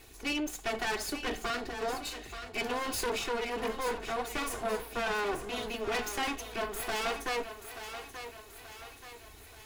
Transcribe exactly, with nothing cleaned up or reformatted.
streams that are super fun to watch and also show you the whole process of uh, building websites from start